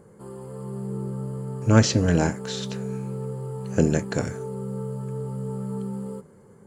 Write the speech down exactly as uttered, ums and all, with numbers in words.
nice and relaxed, and let go.